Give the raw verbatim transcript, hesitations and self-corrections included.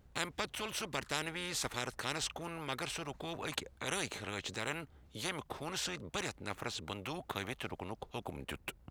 اَمہِ پتہٕ ژوٚل سُہ برطانوی سفارت خانس کُن مگر سُہ رُکوو أکۍ رٲکۍ رٲچھ درن ییٚمہِ خوٗنہٕ سۭتۍ بٔرِتھ نفرس بندوٗق ہٲوِتھ رُکنُک حُکم دیُت